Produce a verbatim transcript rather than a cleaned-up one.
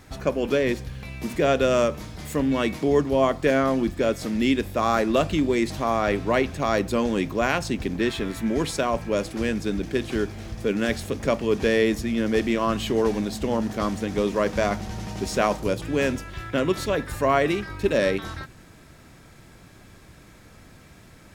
couple of days. We've got uh, from like Boardwalk down, we've got some Nita Thigh, Lucky Waist High, right tides only, glassy conditions, more southwest winds in the picture for the next couple of days, you know, maybe onshore when the storm comes and goes right back to southwest winds. Now it looks like Friday, today,